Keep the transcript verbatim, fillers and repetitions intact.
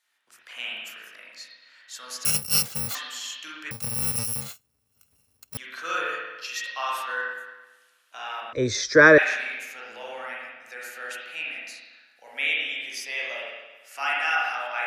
of paying for things. So instead of some stupid, you could just offer um, a strategy for lowering their first payment. Or maybe you could say, like, find out how I